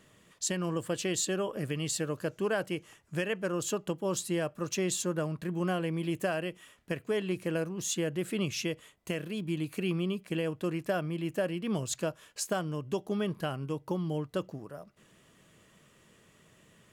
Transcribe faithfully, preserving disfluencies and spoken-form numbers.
Se non lo facessero e venissero catturati, verrebbero sottoposti a processo da un tribunale militare per quelli che la Russia definisce terribili crimini che le autorità militari di Mosca stanno documentando con molta cura.